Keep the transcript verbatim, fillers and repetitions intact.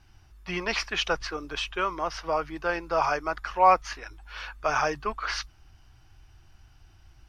Die nächste Station des Stürmers war wieder in der Heimat Kroatien, bei Hajduk Split.